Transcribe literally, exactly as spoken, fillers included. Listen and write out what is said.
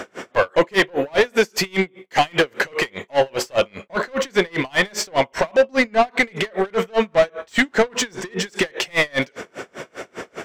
Okay, but why is this team kind of cooking all of a sudden? Our coach is an A minus, so I'm probably not going to get rid of them, but two coaches did just get canned